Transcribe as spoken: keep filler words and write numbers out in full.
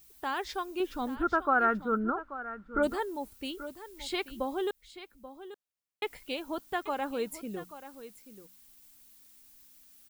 তার সঙ্গে সমঝোতা করার জন্য প্রধান মুফতি শেখ বহল শেখ বহল শেখকে হত্যা করা হয়েছিল।